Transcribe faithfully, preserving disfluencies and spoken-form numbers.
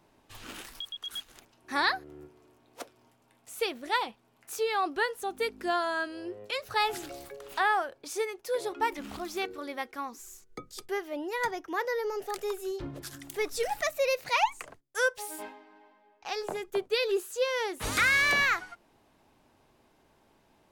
Hein? C'est vrai! Tu es en bonne santé comme... une fraise! Oh, je n'ai toujours pas de projet pour les vacances. Tu peux venir avec moi dans le monde fantasy. Peux-tu me passer les fraises? Oups! Elles étaient délicieuses! Ah!